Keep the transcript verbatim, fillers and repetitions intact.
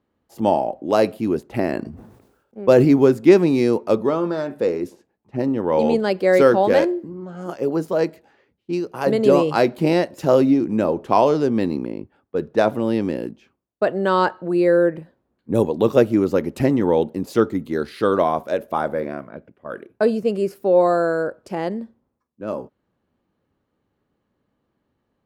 small, like he was ten. Mm. But he was giving you a grown man face, ten-year-old. You mean like Gary circuit. Coleman? No, it was like, he. I Mini don't. Me. I can't tell you, no, taller than Mini-Me, but definitely a midge. But not weird. No, but looked like he was like a ten-year-old in circuit gear, shirt off at five a.m. at the party. Oh, you think he's four ten? No.